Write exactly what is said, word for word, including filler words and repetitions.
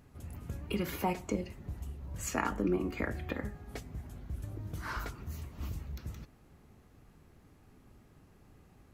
it affected Sal, the main character.